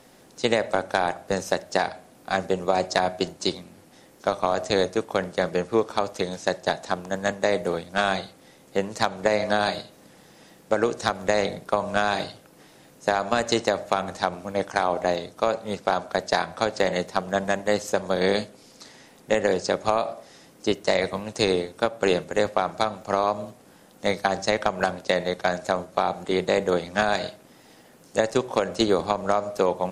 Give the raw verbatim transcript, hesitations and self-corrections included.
ที่ได้ประกาศเป็นสัจจะอันเป็นวาจาเป็นจริงก็ขอเธอทุกคนจงเป็นผู้เข้าถึงสัจธรรมนั้นๆได้โดยง่ายเห็นธรรมได้ง่ายบรรลุธรรมได้ก็ง่ายสามารถที่จะฟังธรรมในคราวใดก็มีความกระจ่างเข้าใจในธรรมนั้นๆได้เสมอได้โดยเฉพาะจิตใจของเธอก็เปลี่ยนไปด้วยความพรั่งพร้อมในการใช้กำลังใจในการทำความดีได้โดยง่ายและทุกคนที่อยู่ห้อมล้อมตัวของ